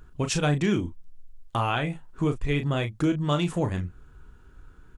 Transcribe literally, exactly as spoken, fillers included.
What should I do? I, who have paid my good money for him.